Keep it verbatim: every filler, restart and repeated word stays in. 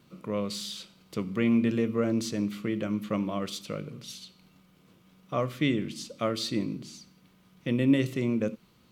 cross to bring deliverance and freedom from our struggles, our fears, our sins, and anything that